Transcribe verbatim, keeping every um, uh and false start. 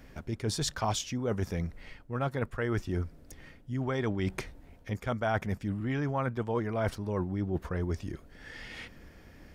because this costs you everything. We're not going to pray with you. You wait a week and come back, and if you really want to devote your life to the Lord, we will pray with you.